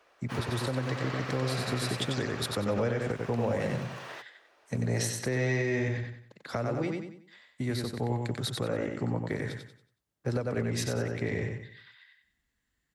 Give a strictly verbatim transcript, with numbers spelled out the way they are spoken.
Y pues justamente creo que todos estos hechos de pues, cuando muere fue como en, en este Halloween. Y yo supongo que pues por ahí como que es la premisa de que